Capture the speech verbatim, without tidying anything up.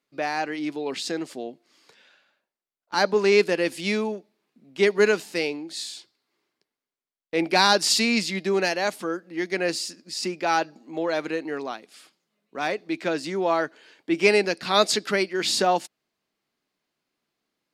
bad or evil or sinful. I believe that if you get rid of things and God sees you doing that effort, you're going to see God more evident in your life, right? Because you are beginning to consecrate yourself